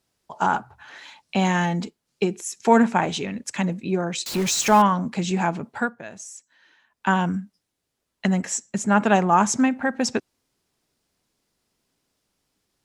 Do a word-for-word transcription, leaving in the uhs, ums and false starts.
up, and it's fortifies you, and it's kind of you're you're strong because you have a purpose. Um, and then it's not that I lost my purpose, but